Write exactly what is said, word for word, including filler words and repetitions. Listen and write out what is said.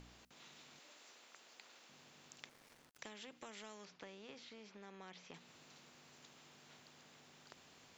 скажи пожалуйста есть жизнь на марсе